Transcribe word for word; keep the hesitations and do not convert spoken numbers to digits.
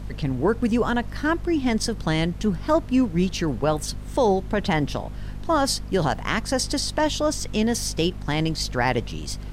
can work with you on a comprehensive plan to help you reach your wealth's full potential. Plus, you'll have access to specialists in estate planning strategies.